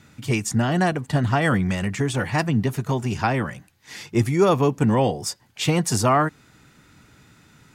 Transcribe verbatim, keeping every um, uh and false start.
indicates nine out of ten hiring managers are having difficulty hiring. If you have open roles, chances are